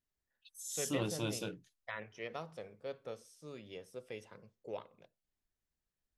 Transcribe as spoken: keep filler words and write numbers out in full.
所以变是成你是是，感觉到整个的视野是非常广的。